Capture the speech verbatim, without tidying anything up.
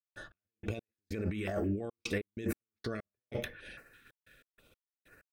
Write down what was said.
Penn is going to be at worst a mid-first round pick.